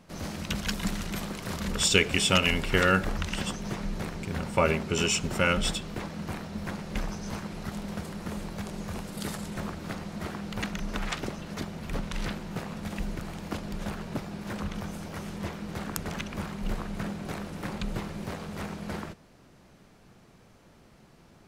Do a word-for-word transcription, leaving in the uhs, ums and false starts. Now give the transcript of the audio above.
Stakey, so I don't even care. Just get in a fighting position fast.